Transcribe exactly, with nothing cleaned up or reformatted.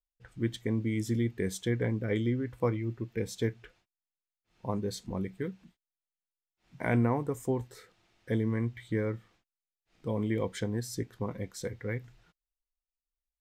which can be easily tested, and I leave it for you to test it on this molecule. And now the fourth element here, the only option is sigma xz, right?